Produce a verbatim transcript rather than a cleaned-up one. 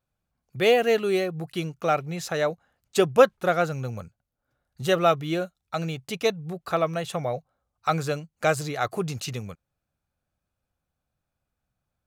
बे railway booking क्लार्कनि सायाव जोबोद रागा जोंदोंमोन, जेब्ला बियो आंनि टिकेट बुक खालामनाय समाव आंजों गाज्रि आखु दिन्थिदोंमोन!